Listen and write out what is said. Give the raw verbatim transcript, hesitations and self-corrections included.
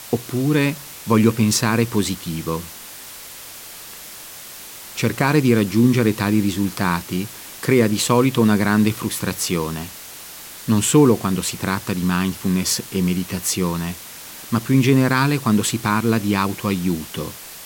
Oppure voglio pensare positivo. Cercare di raggiungere tali risultati crea di solito una grande frustrazione, non solo quando si tratta di mindfulness e meditazione, ma più in generale quando si parla di autoaiuto,